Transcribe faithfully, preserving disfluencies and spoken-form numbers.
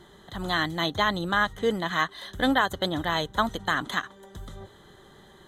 ทำงานในด้านนี้มากขึ้นนะคะเรื่องราวจะเป็นอย่างไรต้องติดตามค่ะ